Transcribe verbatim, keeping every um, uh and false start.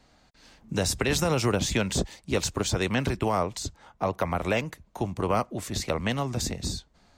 Després de les oracions i els procediments rituals, el camarlenc comprovà oficialment el decés.